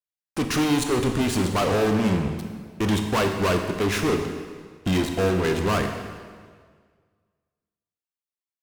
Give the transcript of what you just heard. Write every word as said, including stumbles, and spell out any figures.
The trees go to pieces by all means. It is quite right that they should. He is always right.